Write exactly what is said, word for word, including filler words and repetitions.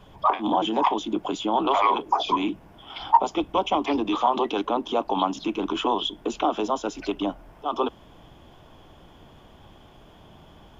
Moi, je n'ai pas aussi de pression lorsque... Oui. Parce que toi, tu es en train de défendre quelqu'un qui a commandité quelque chose. Est-ce qu'en faisant ça, c'était bien? Tu es en train de...